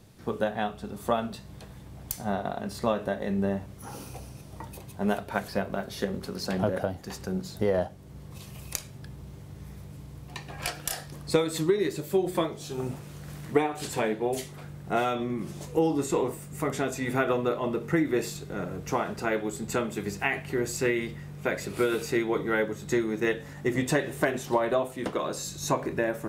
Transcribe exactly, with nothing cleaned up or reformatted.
Put that out to the front uh, and slide that in there, and that packs out that shim to the same okay. distance. Yeah. So it's really it's a full function router table. Um, all the sort of functionality you've had on the on the previous uh, Triton tables in terms of its accuracy, flexibility, what you're able to do with it. If you take the fence right off, you've got a socket there for